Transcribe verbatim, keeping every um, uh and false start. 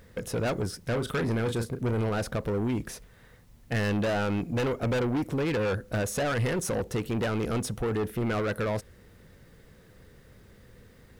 So that was that was crazy, and that was just within the last couple of weeks. And um, then about a week later, uh, Sarah Hansel taking down the unsupported female record also.